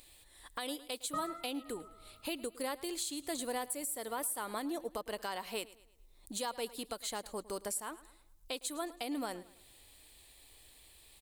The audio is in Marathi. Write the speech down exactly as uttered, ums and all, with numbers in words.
आणि एच वन एन टू हे डुकरातील शीतज्वराचे सर्वात सामान्य उपप्रकार आहेत, ज्यापैकी पक्षात होतो तसा एच वन एन वन